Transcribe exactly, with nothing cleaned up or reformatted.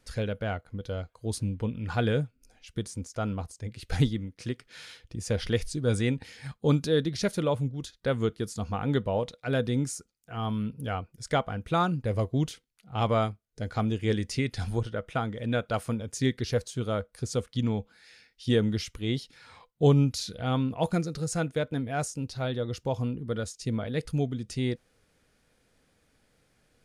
Trellder Berg mit der großen bunten Halle. Spätestens dann macht es, denke ich, bei jedem Klick. Die ist ja schlecht zu übersehen. Und äh, die Geschäfte laufen gut. Da wird jetzt nochmal angebaut. Allerdings, ähm, ja, es gab einen Plan, der war gut, aber dann kam die Realität, da wurde der Plan geändert. Davon erzählt Geschäftsführer Christoph Gino hier im Gespräch. Und ähm, auch ganz interessant, wir hatten im ersten Teil ja gesprochen über das Thema Elektromobilität.